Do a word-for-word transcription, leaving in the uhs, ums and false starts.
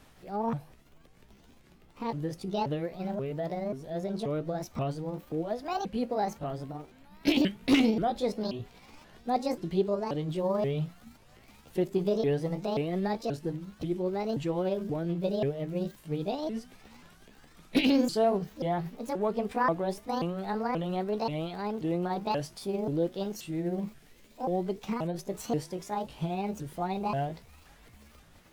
y'all have this together in a way that is as enjoyable as possible for as many people as possible. Not just me, not just the people that enjoy fifty videos in a day, and not just the people that enjoy one video every three days. So, yeah, it's a work in progress thing. I'm learning every day. I'm doing my best to look into all the kind of statistics I can to find out